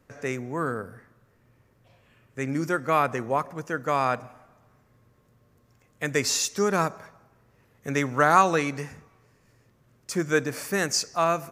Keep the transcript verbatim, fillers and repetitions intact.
they were. They knew their God. They walked with their God. And they stood up and they rallied to the defense of